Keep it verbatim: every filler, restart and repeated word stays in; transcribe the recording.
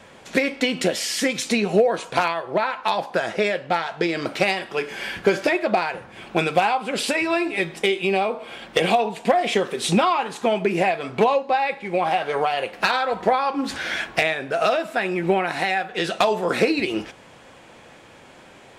fifty to sixty horsepower right off the head by it being mechanically. Because think about it, when the valves are sealing, it, it you know it holds pressure. If it's not, it's going to be having blowback. You're going to have erratic idle problems, and the other thing you're going to have is overheating.